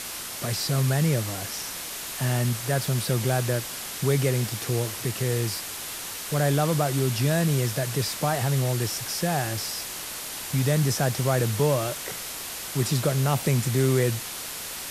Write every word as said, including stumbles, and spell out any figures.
by so many of us. And that's why I'm so glad that we're getting to talk, because what I love about your journey is that despite having all this success, you then decide to write a book which has got nothing to do with